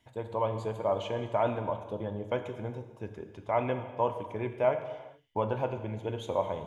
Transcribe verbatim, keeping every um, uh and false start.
محتاج طبعا يسافر علشان يتعلم اكتر. يعني فكره ان انت تت- تتعلم تطور في الكارير بتاعك، هو ده الهدف بالنسبه لي بصراحه يعني.